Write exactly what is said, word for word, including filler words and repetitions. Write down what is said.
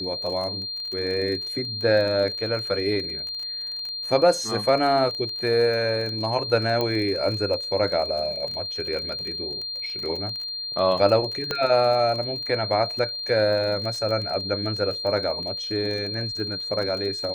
حلوة طبعا، وتفيد آه، كلا الفريقين يعني. فبس اه. فانا كنت آه، النهارده ناوي انزل اتفرج على ماتش ريال مدريد وبرشلونة. اه. فلو كده انا ممكن ابعت لك آه، مثلا قبل ما انزل اتفرج على الماتش، آه، ننزل نتفرج عليه سوا.